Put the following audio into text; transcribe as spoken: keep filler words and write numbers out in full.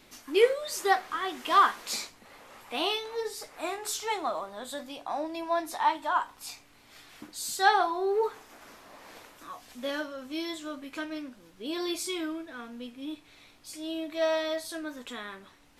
News that I got. Fangs and Stringler. Those are the only ones I got. So, the reviews will be coming really soon. I'll be seeing you guys some other time.